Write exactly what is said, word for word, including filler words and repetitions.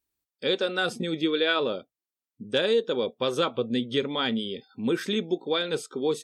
Это нас не удивляло. До этого по Западной Германии мы шли буквально сквозь